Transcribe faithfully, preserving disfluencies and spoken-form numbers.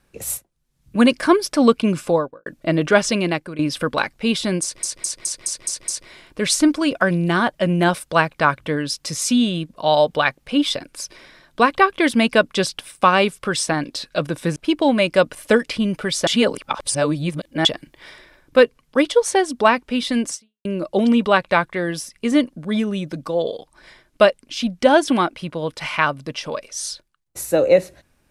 When it comes to looking forward and addressing inequities for Black patients, there simply are not enough Black doctors to see all Black patients. Black doctors make up just five percent of the phys- people make up thirteen percent. But Rachel says Black patients seeing only Black doctors isn't really the goal. But she does want people to have the choice. So if